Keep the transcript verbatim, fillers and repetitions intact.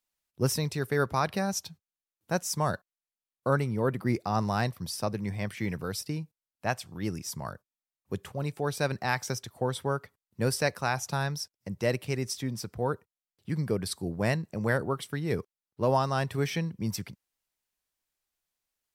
Listening to your favorite podcast? That's smart. Earning your degree online from Southern New Hampshire University? That's really smart. With twenty-four seven access to coursework, no set class times, and dedicated student support, you can go to school when and where it works for you. Low online tuition means you can